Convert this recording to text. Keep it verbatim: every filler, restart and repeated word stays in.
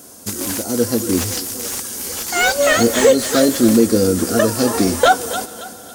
the other happy. I always try to make uh, the other happy.